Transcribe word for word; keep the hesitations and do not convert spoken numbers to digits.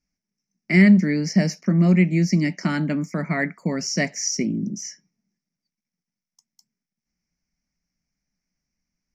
Andrews has promoted using a condom for hardcore sex scenes.